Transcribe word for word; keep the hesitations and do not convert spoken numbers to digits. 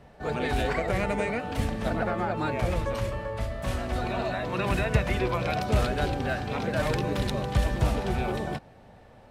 Katakan namanya kan? Sama-sama aman. Mudah-mudahan jadi depan kan. Dan dan sampai tahu itu.